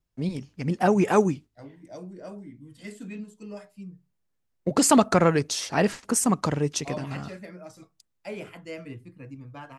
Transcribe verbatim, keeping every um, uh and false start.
جميل جميل قوي قوي. قوي قوي قوي، بتحسه بيلمس كل واحد فينا. وقصه ما اتكررتش، عارف، قصه ما اتكررتش اه، كده ما حدش ما. عارف يعمل اصلا. اي حد يعمل الفكره دي من بعد